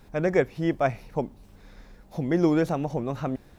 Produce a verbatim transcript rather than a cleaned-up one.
แล้วถ้าเกิดพี่ไปผมผมไม่รู้ด้วยซ้ำว่าผมต้องทำ